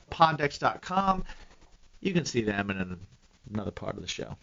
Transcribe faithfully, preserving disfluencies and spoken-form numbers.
Poddex dot com. You can see them in another part of the show.